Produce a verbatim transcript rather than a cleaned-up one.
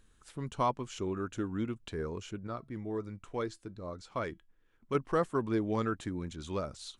from top of shoulder to root of tail should not be more than twice the dog's height, but preferably one or two inches less.